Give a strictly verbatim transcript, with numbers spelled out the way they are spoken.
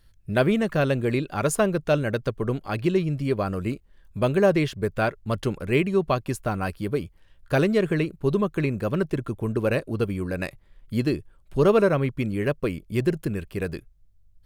நவீன காலங்களில் அரசாங்கத்தால் நடத்தப்படும் அகில இந்திய வானொலி, பங்களாதேஷ் பெத்தார் மற்றும் ரேடியோ பாக்கிஸ்தான் ஆகியவை கலைஞர்களை பொதுமக்களின் கவனத்திற்கு கொண்டுவர உதவியுள்ளன, இது புரவலர் அமைப்பின் இழப்பை எதிர்த்து நிற்கிறது.